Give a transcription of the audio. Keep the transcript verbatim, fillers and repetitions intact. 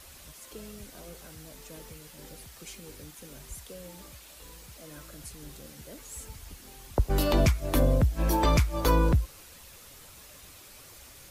my skin. I'm not dragging it, I'm just pushing it into my skin, and I'll continue doing this.